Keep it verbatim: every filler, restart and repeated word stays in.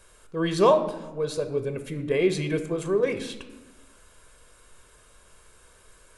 The result was that within a few days, Edith was released.